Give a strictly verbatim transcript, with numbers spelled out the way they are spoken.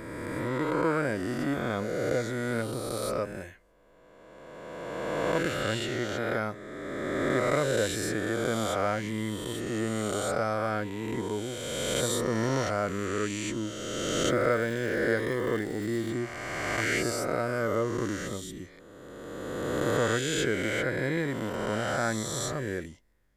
Je pravda, že si dětem s vážným postižením dostává díky často mimořádných rodičů, připravení jakékoliv oběti a všestranné velkodušnosti. Tyto rodiče by však neměli být ponecháni osamělí.